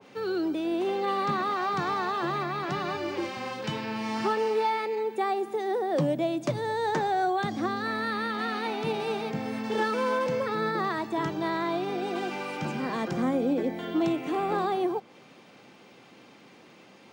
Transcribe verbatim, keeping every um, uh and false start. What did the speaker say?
ดีงามคนเย็นใจซื่อได้ชื่อว่าไทยร้อนมาจากไหนชาติไทยไม่เคย